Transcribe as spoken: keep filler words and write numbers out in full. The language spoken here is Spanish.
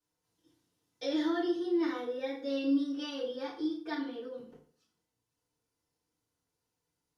Es originaria de Nigeria y Camerún.